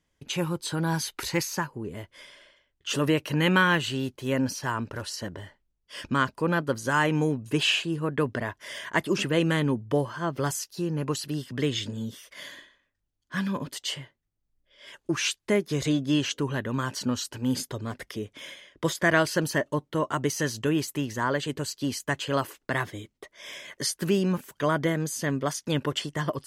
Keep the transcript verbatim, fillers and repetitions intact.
Něčeho, co nás přesahuje. Člověk nemá žít jen sám pro sebe. Má konat v zájmu vyššího dobra, ať už ve jménu Boha, vlasti nebo svých bližních. Ano, otče, už teď řídíš tuhle domácnost místo matky. Postaral jsem se o to, aby ses do jistých záležitostí stačila vpravit. S tvým vkladem jsem vlastně počítal od